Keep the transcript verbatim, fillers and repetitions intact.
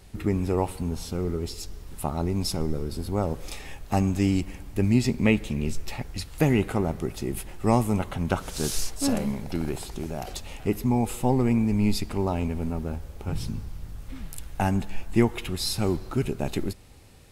Woodwinds are often the soloists' violin solos as well, and the the music making is te is very collaborative, rather than a conductor saying do this, do that. It's more following the musical line of another person, and the orchestra was so good at that. It was